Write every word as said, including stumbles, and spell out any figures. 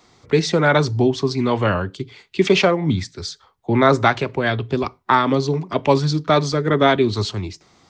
pressionar as bolsas em Nova York, que fecharam mistas, com o Nasdaq apoiado pela Amazon após resultados agradarem os acionistas.